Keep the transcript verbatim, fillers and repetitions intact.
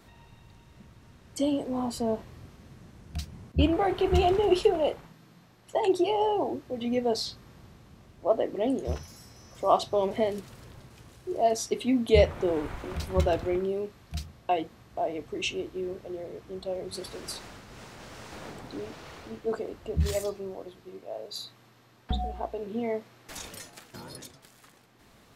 Dang it, Lhasa. Edinburgh, give me a new unit! Thank you! What'd you give us? What'd they bring you? Crossbowmen. Yes, if you get the what I bring you, I I appreciate you and your entire existence. Do we, okay, good. We have open waters with you guys. Just gonna hop in here.